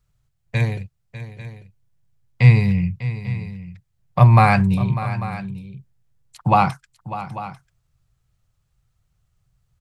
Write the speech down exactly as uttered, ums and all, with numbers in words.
เออเออเออเออเออประมาณนี้ประมาณนี้ว่าว่าว่า